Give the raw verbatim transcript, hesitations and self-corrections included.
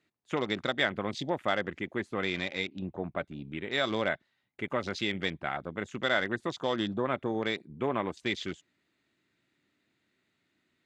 Solo che il trapianto non si può fare perché questo rene è incompatibile. E allora che cosa si è inventato? Per superare questo scoglio il donatore dona lo stesso